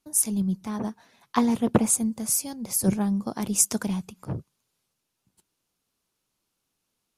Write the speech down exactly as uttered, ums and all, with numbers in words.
se limitaba a la representación de su rango aristocrático.